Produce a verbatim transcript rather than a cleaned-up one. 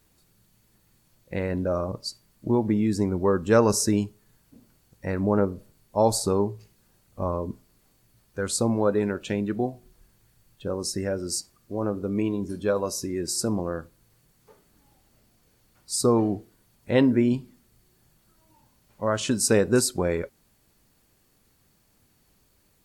And uh, we'll be using the word jealousy, and one of also, um, they're somewhat interchangeable. Jealousy has this, one of the meanings of jealousy is similar. So envy, or I should say it this way,